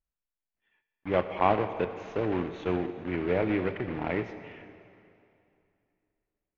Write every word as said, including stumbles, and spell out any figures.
We are part of that soul, so we rarely recognize